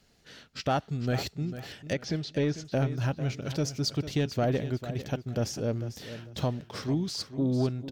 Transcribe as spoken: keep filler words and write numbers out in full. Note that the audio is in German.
starten möchten. Axiom Space ähm, hatten wir schon öfters diskutiert, weil die angekündigt hatten, dass ähm, Tom Cruise und